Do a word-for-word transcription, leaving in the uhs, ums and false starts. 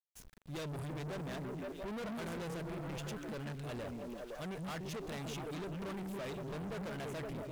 या मोहिमेदरम्यान पुनर्आढाव्यासाठी निश्चित करण्यात आल्या आणि आठशे त्र्याऐंशी इलेक्ट्रॉनिक फाईल बंद करण्यासाठी